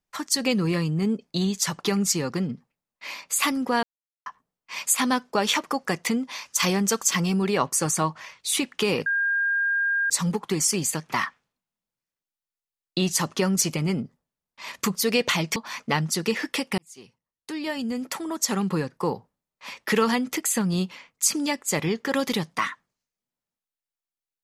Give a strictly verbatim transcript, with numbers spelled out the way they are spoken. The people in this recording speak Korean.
서쪽에 놓여있는 이 접경지역은 산과 사막과 협곡 같은 자연적 장애물이 없어서 쉽게 정복될 수 있었다. 이 접경지대는 북쪽의 발터, 남쪽의 흑해까지 뚫려있는 통로처럼 보였고 그러한 특성이 침략자를 끌어들였다.